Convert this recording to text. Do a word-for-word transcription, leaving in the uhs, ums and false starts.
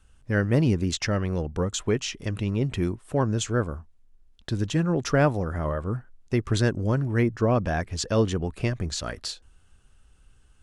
There are many of these charming little brooks which, emptying into, form this river. To the general traveler, however, they present one great drawback as eligible camping sites.